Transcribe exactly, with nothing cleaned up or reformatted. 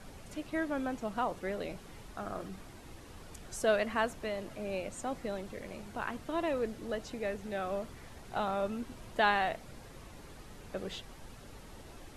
take care of my mental health, really. Um, so it has been a self-healing journey, but I thought I would let you guys know um, that I wish